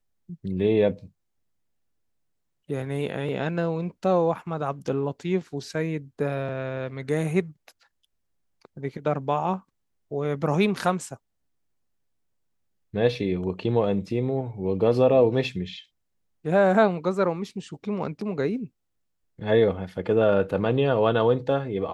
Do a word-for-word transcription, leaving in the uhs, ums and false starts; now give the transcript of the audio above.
ليه يا ابني؟ يعني يعني انا وانت واحمد عبد اللطيف وسيد آه، مجاهد. دي كده اربعة. وابراهيم خمسة. ماشي، وكيمو انتيمو وجزرة ومشمش. يا مجزر ومش مش وكيم وانتمو جايين. ايوه، فكده تمانية وانا وانت يبقى